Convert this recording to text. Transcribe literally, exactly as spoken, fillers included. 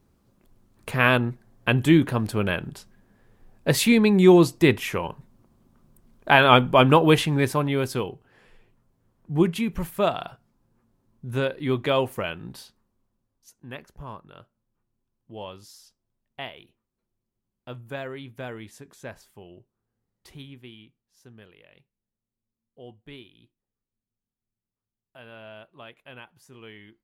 can and do come to an end. Assuming yours did, Sean, and I'm, I'm not wishing this on you at all, would you prefer that your girlfriend's next partner was A, a very, very successful T V sommelier, or B, uh, like an absolute